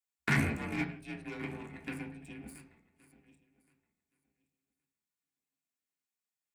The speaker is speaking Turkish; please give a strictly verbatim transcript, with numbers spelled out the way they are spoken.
Tanıyabileceği bir yer olur, gezebileceğimiz.